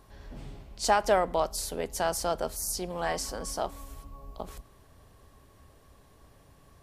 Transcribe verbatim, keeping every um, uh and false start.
chatterbots, which are sort of simulations of, of